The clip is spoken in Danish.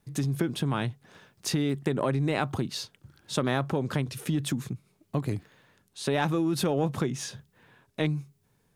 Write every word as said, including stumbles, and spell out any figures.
PlayStation fem til mig til den ordinære pris, som er på omkring de fire tusind. Okay. Så jeg har været ude til overpris. Ikke?